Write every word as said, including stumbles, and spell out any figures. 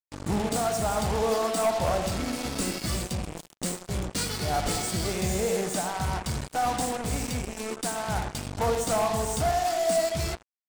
O nosso amor não pode ter fim. É a princesa tão bonita, pois só você